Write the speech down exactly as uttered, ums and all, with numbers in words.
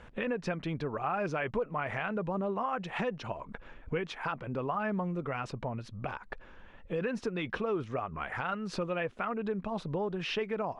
In attempting to rise, I put my hand upon a large hedgehog, which happened to lie among the grass upon its back. It instantly closed round my hand, so that I found it impossible to shake it off.